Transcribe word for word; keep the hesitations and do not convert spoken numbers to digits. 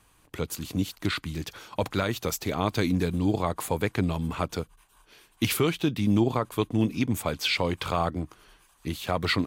Plötzlich nicht gespielt, obgleich das Theater ihn der Norak vorweggenommen hatte. Ich fürchte, die Norak wird nun ebenfalls Scheu tragen. Ich habe schon